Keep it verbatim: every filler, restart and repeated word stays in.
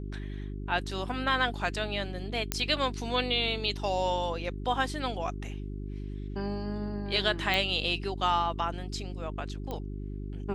아주 험난한 과정이었는데 지금은 부모님이 더 예뻐하시는 것 같아. 얘가 음. 다행히 애교가 많은 친구여가지고